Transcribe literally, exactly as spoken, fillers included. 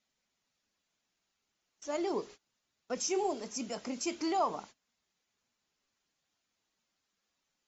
салют почему на тебя кричит лева